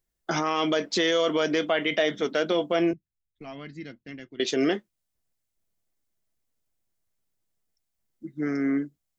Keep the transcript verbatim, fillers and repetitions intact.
हाँ, बच्चे और बर्थडे पार्टी टाइप्स होता है तो अपन फ्लावर्स ही रखते हैं डेकोरेशन में। हम्म।